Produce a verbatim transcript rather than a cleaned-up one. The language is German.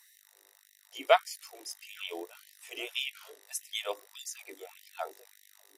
Die Wachstumsperiode für die Rebe ist jedoch außergewöhnlich lang.